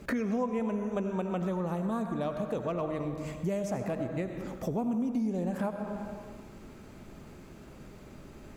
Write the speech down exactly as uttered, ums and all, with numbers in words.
คือโลกนี้มันมันมันมันเลวร้ายมากอยู่แล้วถ้าเกิดว่าเรายังแย่ใส่กันอีกเนี่ยผมว่ามันไม่ดีเลยนะครับ